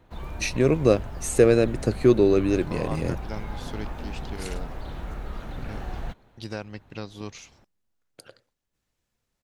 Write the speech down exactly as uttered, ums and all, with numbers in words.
düşünüyorum da istemeden bir takıyor da olabilirim O yani arka ya. planda sürekli işliyor ya. Bunu gidermek biraz zor.